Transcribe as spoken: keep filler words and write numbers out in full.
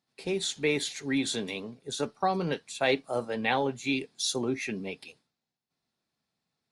Case-based reasoning is a prominent type of analogy solution making.